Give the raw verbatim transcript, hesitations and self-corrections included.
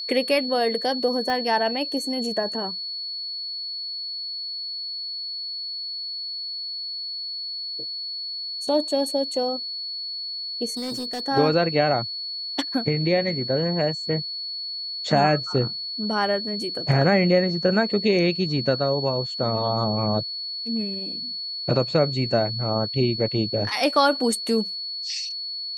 Cricket world cup दो हज़ार ग्यारह में किसने जीता था? सोचो सोचो, किसने जीता था? दो हज़ार ग्यारह इंडिया ने जीता था शायद से। शायद से। हाँ, भारत ने जीता है था। ना, इंडिया ने जीता ना, क्योंकि एक ही जीता था वो भाउस। हाँ हाँ हाँ, हम्म। तब से अब जीता है। हाँ ठीक है ठीक है। एक और पूछती हूँ।